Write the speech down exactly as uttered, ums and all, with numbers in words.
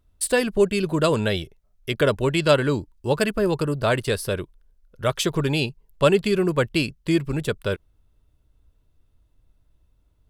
Style పోటీలు కూడా ఉన్నాయి, ఇక్కడ పోటీదారులు ఒకరిపై ఒకరు దాడి చేస్తారు, రక్షకుడిని పనితీరును బట్టి తీర్పును చెప్తారు.